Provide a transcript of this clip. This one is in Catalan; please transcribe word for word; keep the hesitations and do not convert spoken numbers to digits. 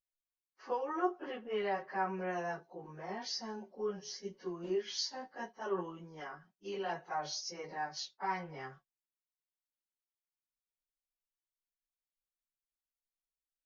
Fou la primera cambra de comerç en constituir-se a Catalunya i la tercera a Espanya.